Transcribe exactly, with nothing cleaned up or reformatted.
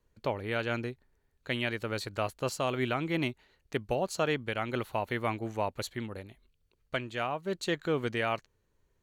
ਧੌਲੇ ਆ ਜਾਂਦੇ। ਕਈਆਂ ਦੇ ਤਾਂ ਵੈਸੇ ਦਸ ਦਸ ਸਾਲ ਵੀ ਲੰਘ ਗਏ ਨੇ ਅਤੇ ਬਹੁਤ ਸਾਰੇ ਬੇਰੰਗ ਲਿਫਾਫੇ ਵਾਂਗੂ ਵਾਪਸ ਵੀ ਮੁੜੇ ਨੇ। ਪੰਜਾਬ ਵਿੱਚ ਇੱਕ ਵਿਦਿਆਰਥੀ